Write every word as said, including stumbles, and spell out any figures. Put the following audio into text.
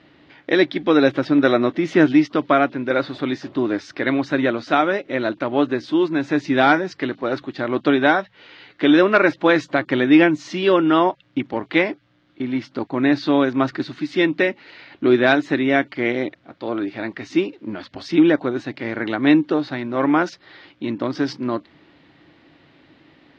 El equipo de la Estación de las Noticias listo para atender a sus solicitudes. Queremos ser, ya lo sabe, el altavoz de sus necesidades, que le pueda escuchar la autoridad, que le dé una respuesta, que le digan sí o no y por qué, y listo. Con eso es más que suficiente. Lo ideal sería que a todos le dijeran que sí. No es posible, acuérdese que hay reglamentos, hay normas, y entonces no